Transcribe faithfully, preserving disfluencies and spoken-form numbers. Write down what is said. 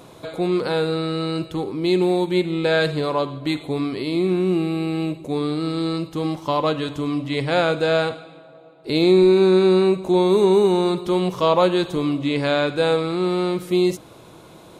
لكم أن تؤمنوا بالله ربكم إن كنتم خرجتم جهادا إن كنتم خرجتم جهادا في